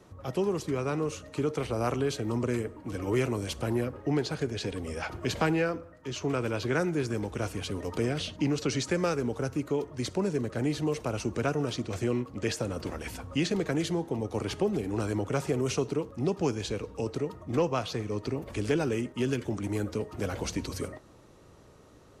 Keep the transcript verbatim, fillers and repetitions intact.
A todos los ciudadanos quiero trasladarles, en nombre del Gobierno de España, un mensaje de serenidad. España es una de las grandes democracias europeas y nuestro sistema democrático dispone de mecanismos para superar una situación de esta naturaleza. Y ese mecanismo, como corresponde en una democracia, no es otro, no puede ser otro, no va a ser otro que el de la ley y el del cumplimiento de la Constitución.